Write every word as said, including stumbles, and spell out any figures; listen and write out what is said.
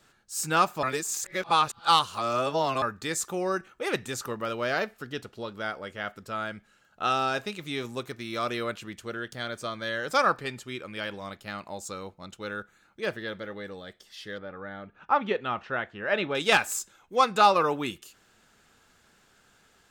Snuff on it. On our Discord. We have a Discord, by the way. I forget to plug that like half the time. Uh, I think if you look at the Audio Entropy Twitter account, it's on there. It's on our pinned tweet on the Eidolon account, also on Twitter. We gotta figure out a better way to, like, share that around. I'm getting off track here. Anyway, yes, one dollar a week.